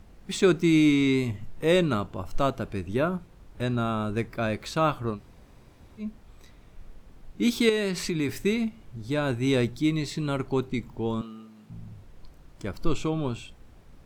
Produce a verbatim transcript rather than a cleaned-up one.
Πείσε ότι ένα από αυτά τα παιδιά, ένα δεκαεξάχρονο, είχε συλληφθεί για διακίνηση ναρκωτικών. Και αυτός όμως